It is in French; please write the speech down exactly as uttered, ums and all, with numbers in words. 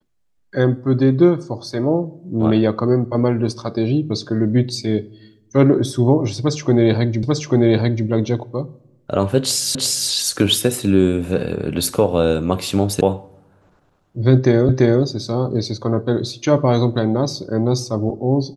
Un peu des deux, forcément, Ouais. mais il y a quand même pas mal de stratégies parce que le but, c'est, tu vois, le- souvent, je sais pas si tu connais les règles du, je sais pas si tu connais les règles du blackjack ou pas. Alors en fait, ce ce que je sais, c'est le, le score euh, maximum, c'est trois. vingt et un, vingt et un, c'est ça, et c'est ce qu'on appelle, si tu as par exemple un as, un as, ça vaut onze.